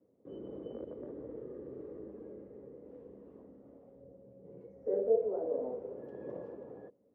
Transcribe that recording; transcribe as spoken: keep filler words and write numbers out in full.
Surface level.